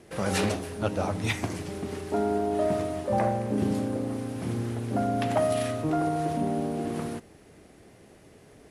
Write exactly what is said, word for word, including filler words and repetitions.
Finally, a doggy.